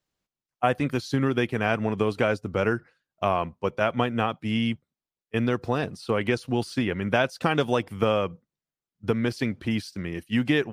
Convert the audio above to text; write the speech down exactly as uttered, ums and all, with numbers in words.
I think the sooner they can add one of those guys, the better. Um, but that might not be in their plans. So I guess we'll see. I mean, that's kind of like the the missing piece to me. If you get